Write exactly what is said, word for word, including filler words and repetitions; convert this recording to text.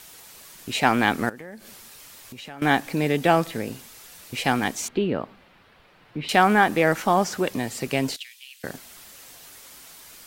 You shall not murder. You shall not commit adultery. You shall not steal. You shall not bear false witness against your neighbor.